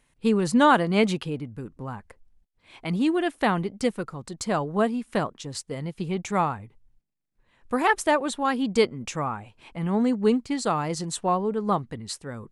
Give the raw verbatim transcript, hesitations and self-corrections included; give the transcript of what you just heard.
He was not an educated bootblack, and he would have found it difficult to tell what he felt just then if he had tried. Perhaps that was why he didn't try, and only winked his eyes and swallowed a lump in his throat.